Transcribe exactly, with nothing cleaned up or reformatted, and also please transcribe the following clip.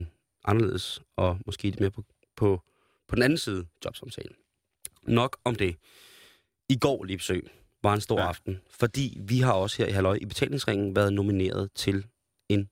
anderledes, og måske lidt mere på, på, på den anden side jobsamtalen. Nok om det. I går, Lipsø, var en stor ja. aften, fordi vi har også her i Halløj i Betalingsringen været nomineret til en